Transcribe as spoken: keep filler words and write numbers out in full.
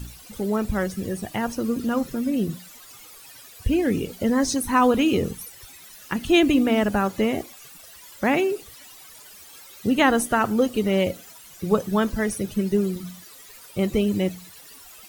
for one person is an absolute no for me. Period. And that's just how it is. I can't be mad about that, right? We got to stop looking at what one person can do and thinking that